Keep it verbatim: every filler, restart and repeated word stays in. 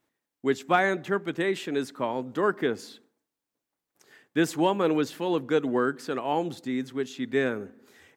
which by interpretation is called Dorcas. This woman was full of good works and alms deeds which she did.